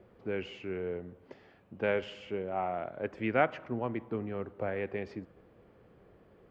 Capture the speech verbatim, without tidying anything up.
das, das atividades que no âmbito da União Europeia têm sido